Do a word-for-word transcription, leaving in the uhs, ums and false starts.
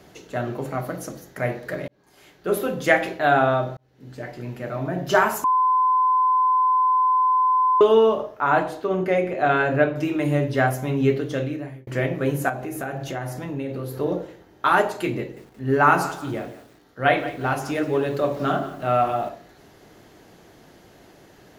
Channel को फटाफट subscribe करें। दोस्तों जैक जैकलिन कह रहा हूं मैं, जास तो आज तो उनका एक रब दी मेहर जैस्मिन ये तो चल ही रहा है ट्रेंड, वहीं साथ ही साथ जैस्मिन ने दोस्तों आज के दिन last year right last year बोले तो अपना